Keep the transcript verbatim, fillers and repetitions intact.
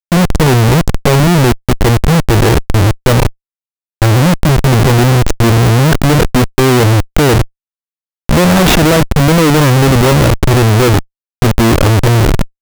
Then I should like to know when I'm going to go back to the